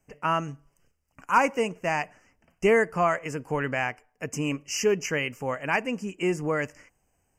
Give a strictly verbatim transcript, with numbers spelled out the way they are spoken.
Um, I think that Derek Carr is a quarterback a team should trade for, and I think he is worth